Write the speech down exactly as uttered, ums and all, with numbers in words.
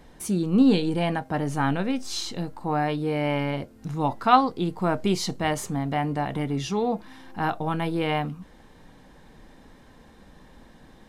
Nije Irena Parezanović, koja je vokal i koja piše pesme benda Rerižu. Ona je